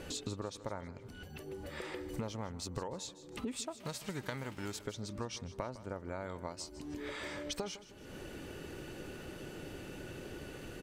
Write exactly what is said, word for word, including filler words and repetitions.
Сброс параметров. Нажимаем сброс, и все, настройки камеры были успешно сброшены. Поздравляю вас. Что ж,